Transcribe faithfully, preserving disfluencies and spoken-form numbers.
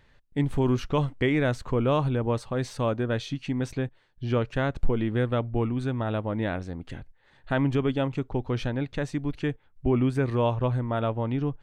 این فروشگاه غیر از کلاه لباس‌های ساده و شیکی مثل ژاکت، پلیور و بلوز ملوانی عرضه می‌کرد. همینجا بگم که کوکو شانل کسی بود که بلوز راه راه ملوانی رو